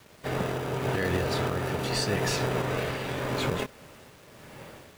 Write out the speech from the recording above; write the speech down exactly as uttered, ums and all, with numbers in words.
There it is, four fifty-six.